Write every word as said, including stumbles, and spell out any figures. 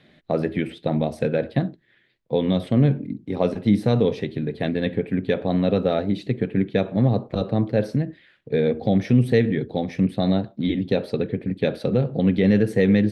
Hazreti Yusuf'tan bahsederken. Ondan sonra Hazreti İsa da o şekilde kendine kötülük yapanlara dahi işte kötülük yapmama, hatta tam tersine e, komşunu sev diyor. Komşunu sana iyilik yapsa da kötülük yapsa da onu gene de sevmelisin